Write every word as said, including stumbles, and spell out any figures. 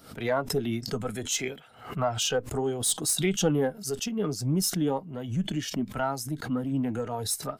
Prijatelji, dober večer. Naše projevsko srečanje začenjam z mislijo na jutrišnji praznik Marijinega rojstva.